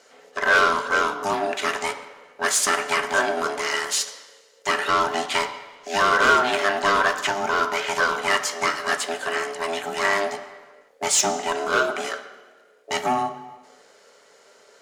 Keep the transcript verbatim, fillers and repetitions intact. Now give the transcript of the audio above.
راه گم کرده و سرگردان مانده است، در حالی که یارانی هم دارد که او را به هدایت دعوت می کنند و می گویند به سوی ما بیا. بگو